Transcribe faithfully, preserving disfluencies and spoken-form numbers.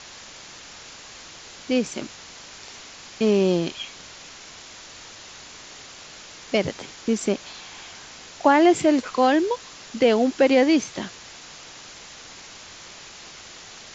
Dice, eh, espérate, dice, ¿cuál es el colmo de un periodista?